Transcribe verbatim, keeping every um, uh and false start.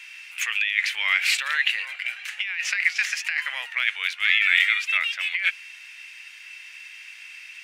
from the ex-wife. Starter kit. Oh, okay. Yeah, it's like it's just a stack of old Playboys, but you know, you got to start somewhere.